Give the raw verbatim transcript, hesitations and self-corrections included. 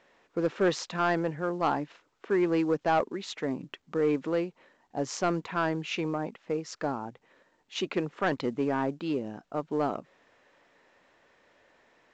For the first time in her life, freely, without restraint, bravely, as sometime she might face God, she confronted the idea of love.